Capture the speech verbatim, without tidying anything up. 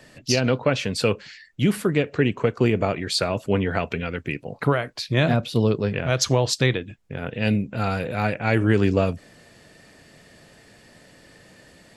Yeah, no question. So you forget pretty quickly about yourself when you're helping other people. Correct. Yeah, absolutely. Yeah. That's well stated. Yeah. And uh, I, I really love